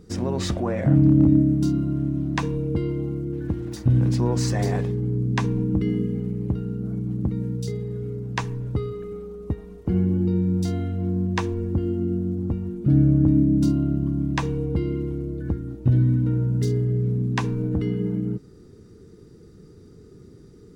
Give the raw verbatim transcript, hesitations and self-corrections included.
It's a little square. It's a little sad.